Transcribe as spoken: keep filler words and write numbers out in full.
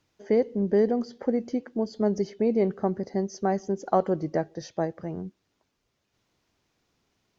In Bildungspolitik muss man sich Medienkompetenz meistens autodidaktisch beibringen.